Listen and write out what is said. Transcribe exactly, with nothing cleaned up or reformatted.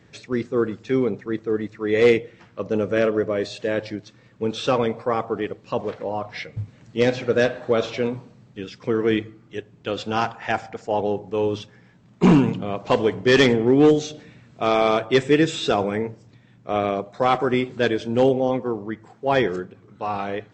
three thirty-two and three thirty-three A of the Nevada Revised Statutes when selling property at a public auction? The answer to that question is clearly it does not have to follow those uh, public bidding rules. Uh, if it is selling uh, property that is no longer required by